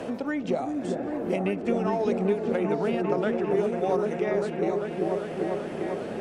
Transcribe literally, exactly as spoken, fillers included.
Three jobs, and he's doing all they can do to pay the rent, the electric bill, the water, the gas bill.